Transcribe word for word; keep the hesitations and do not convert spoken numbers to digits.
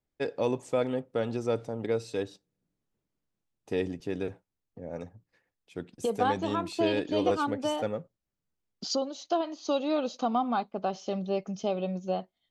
E, alıp vermek bence zaten biraz şey tehlikeli. Yani çok Ya bence istemediğim hem bir şeye yol tehlikeli hem açmak de istemem. sonuçta hani soruyoruz tamam mı arkadaşlarımıza, yakın çevremize.